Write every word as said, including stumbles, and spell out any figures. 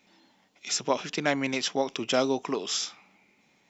it's about fifty nine minutes' walk to Jago Close.